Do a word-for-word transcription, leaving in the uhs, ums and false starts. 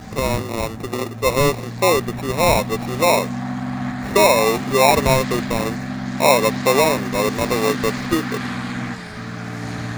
from um, to the, the host and code that you have, that you love. So, you automatically think, oh, that's baloney, that in other words, that's stupid.